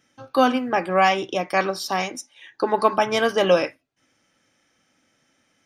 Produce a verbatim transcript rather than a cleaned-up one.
Colin McRae y a Carlos Sainz como compañeros de Loeb.